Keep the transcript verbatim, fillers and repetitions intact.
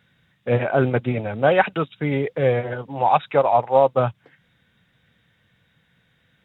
المدينة. ما يحدث في معسكر عرابة